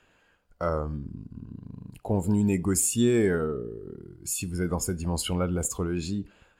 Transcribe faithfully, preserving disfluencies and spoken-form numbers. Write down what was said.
euh, convenu, négocié, euh, si vous êtes dans cette dimension-là de l'astrologie,